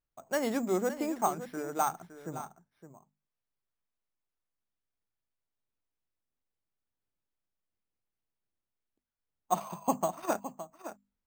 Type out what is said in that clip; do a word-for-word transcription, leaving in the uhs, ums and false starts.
那你就比如说经常吃辣是吗？是吗？哦